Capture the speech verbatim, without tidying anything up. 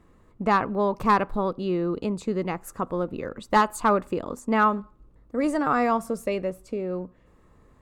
that will catapult you into the next couple of years. That's how it feels. Now, the reason I also say this too